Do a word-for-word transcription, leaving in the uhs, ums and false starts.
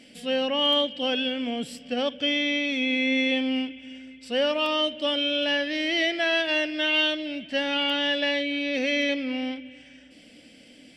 الصراط المستقيم صراط الذين أنعمت عليهم